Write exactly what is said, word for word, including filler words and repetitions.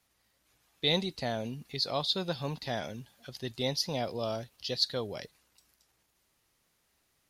Bandytown is also the hometown of the dancing outlaw Jesco White.